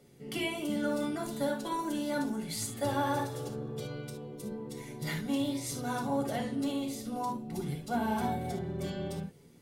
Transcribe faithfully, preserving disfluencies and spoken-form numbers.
Que lo no te voy a molestar. La misma hora, el mismo bulevar.